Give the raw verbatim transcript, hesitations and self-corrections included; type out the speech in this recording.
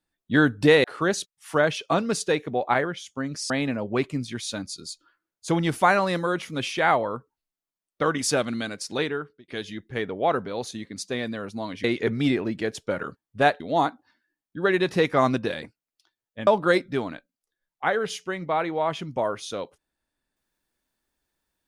Your day, crisp, fresh, unmistakable Irish Spring rain and awakens your senses. So when you finally emerge from the shower, thirty-seven minutes later, because you pay the water bill so you can stay in there as long as you, it immediately gets better. That you want, you're ready to take on the day. And feel great doing it. Irish Spring Body Wash and Bar Soap.